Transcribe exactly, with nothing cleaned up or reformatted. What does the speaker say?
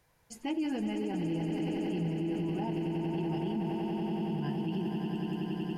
Ministerio de Medio Ambiente y Medio Rural y Marino, Madrid.